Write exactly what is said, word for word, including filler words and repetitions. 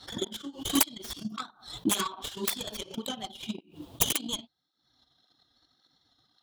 人出出现的情况，你要熟悉而且不断的去训练。